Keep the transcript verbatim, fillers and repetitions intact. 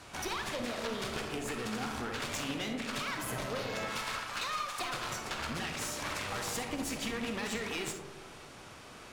Definitely. Is it enough for a demon? Absolutely. No doubt. Nice. Our second security measure is